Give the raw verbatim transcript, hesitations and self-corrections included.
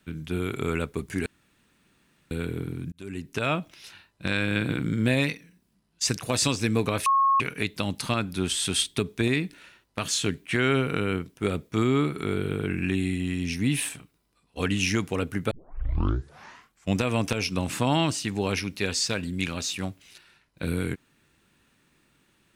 de euh, la population euh, de l'État. Euh, mais cette croissance démographique est en train de se stopper parce que euh, peu à peu, euh, les Juifs, religieux pour la plupart, font davantage d'enfants. Si vous rajoutez à ça l'immigration, euh,